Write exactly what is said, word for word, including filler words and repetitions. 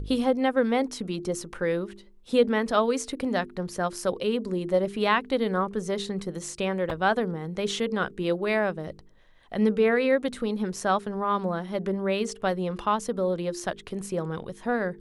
He had never meant to be disapproved. He had meant always to conduct himself so ably that if he acted in opposition to the standard of other men, they should not be aware of it. And the barrier between himself and Romola had been raised by the impossibility of such concealment with her.